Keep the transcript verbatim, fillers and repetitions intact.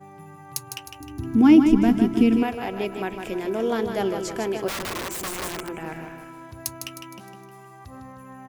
Mwai Kibaki ker mar adek mar Kenya noland jaloch kane ochopo e seminar ma Ndara.